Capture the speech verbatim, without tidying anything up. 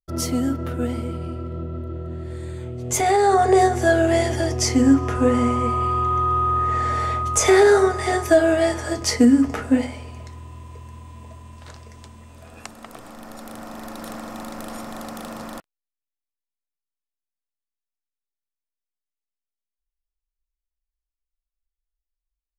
To pray, down in the river to pray, down in the river to pray.